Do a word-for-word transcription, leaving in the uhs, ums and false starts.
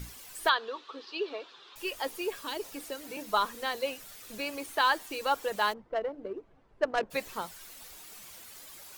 ਸਾਨੂੰ ਖੁਸ਼ੀ ਹੈ ਕਿ ਅਸੀਂ ਹਰ ਕਿਸਮ ਦੇ ਵਾਹਨਾਂ ਲਈ ਬੇਮਿਸਾਲ ਸੇਵਾ ਪ੍ਰਦਾਨ ਕਰਨ ਲਈ ਸਮਰਪਿਤ ਹਾਂ।